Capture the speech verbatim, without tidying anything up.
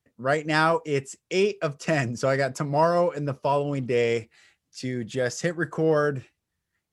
right now it's eight of ten. So I got tomorrow and the following day to just hit record